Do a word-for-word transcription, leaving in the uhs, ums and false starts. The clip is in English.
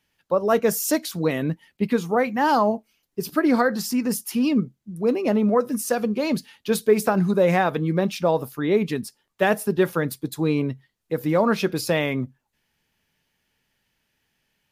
but like a six win, because right now it's pretty hard to see this team winning any more than seven games just based on who they have. And you mentioned all the free agents. That's the difference between if the ownership is saying,